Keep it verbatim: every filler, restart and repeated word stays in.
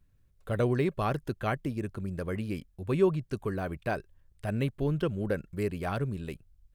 கடவுளே பார்த்துக் காட்டியிருக்கும் இந்த வழியை உபயோகித்துக் கொள்ளாவிட்டால் தன்னைப் போன்ற மூடன் வேறு யாரும் இல்லை.